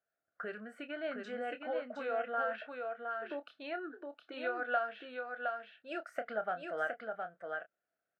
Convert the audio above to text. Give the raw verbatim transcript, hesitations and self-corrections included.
Kırmızı gelinciler korkuyorlar. korkuyorlar. Bu kim? Bu kim? Diyorlar. diyorlar. Yüksek lavantalar. Yüksek lavantalar.